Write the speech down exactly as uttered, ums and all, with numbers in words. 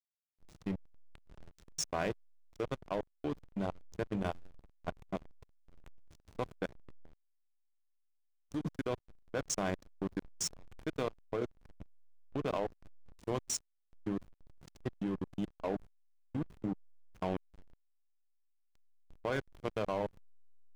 zwei, sondern auch Codenamen Terminal einfach Software. Suchen Sie doch eine Website, wo Sie uns auf Twitter folgen oder auch Technologie auf YouTube schauen. Ich freue mich schon darauf,